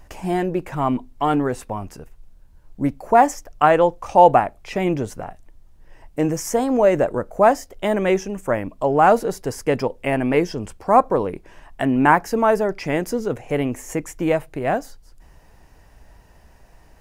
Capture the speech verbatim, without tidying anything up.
can become unresponsive. Request idle callback changes that. In the same way that request animation frame allows us to schedule animations properly and maximize our chances of hitting sixty F P S,